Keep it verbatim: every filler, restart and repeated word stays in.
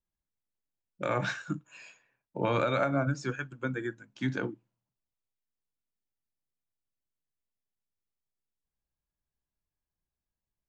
آه. وانا انا عن نفسي بحب الباندا جدا، كيوت قوي.